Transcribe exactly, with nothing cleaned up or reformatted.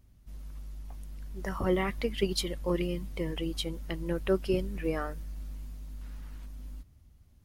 The Holarctic region, Oriental region and Notogaean realm.